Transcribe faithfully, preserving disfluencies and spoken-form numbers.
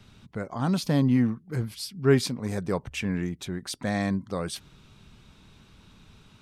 But I understand you have recently had the opportunity to expand those